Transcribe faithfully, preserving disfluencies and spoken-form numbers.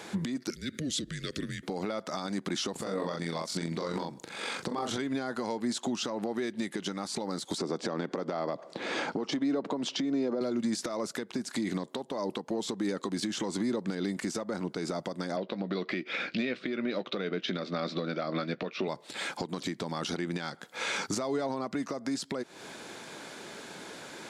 Byt nepôsobí na prvý pohľad a ani pri šoférovaní lacným dojmom. Tomáš Hrimňák ho vyskúšal vo Viedni, keďže na Slovensku sa zatiaľ nepredáva. Voči výrobkom z Číny je veľa ľudí stále skeptických, no toto auto pôsobí, ako by zišlo z výrobnej linky zabehnutej západnej automobilky, nie firmy, o ktorej väčšina z nás donedávna nepočula, hodnotí Tomáš Hrimňák. Zaujal ho napríklad displej